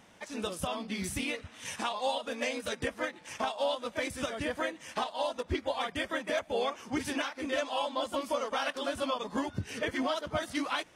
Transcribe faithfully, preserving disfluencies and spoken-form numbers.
Of some, do you see it? How all the names are different, how all the faces are different, how all the people are different. Therefore, we should not condemn all Muslims for the radicalism of a group. If you want to persecute, I